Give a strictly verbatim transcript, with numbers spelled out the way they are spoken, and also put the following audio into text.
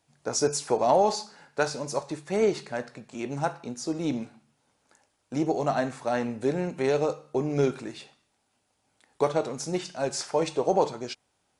Das setzt voraus, dass er uns auch die Fähigkeit gegeben hat, ihn zu lieben. Liebe ohne einen freien Willen wäre unmöglich. Gott hat uns nicht als feuchte Roboter geschaffen,